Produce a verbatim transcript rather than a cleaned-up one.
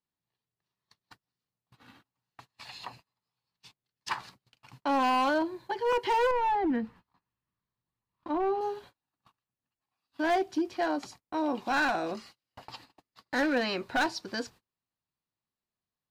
Oh, look at the pale one! Oh, light details. Oh, wow. I'm really impressed with this